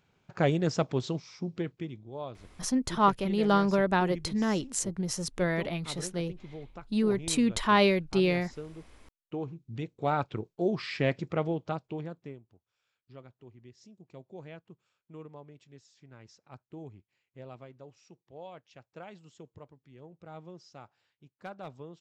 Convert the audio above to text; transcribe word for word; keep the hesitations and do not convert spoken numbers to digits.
cair nessa posição super perigosa. Mustn't talk any longer about it tonight, said Missus Bird anxiously. You were too tired, dear. Torre B quatro ou cheque para voltar a torre a tempo. Joga torre B cinco, que é o correto. Normalmente nesses finais a torre ela vai dar o suporte atrás do seu próprio peão para avançar. E cada avanço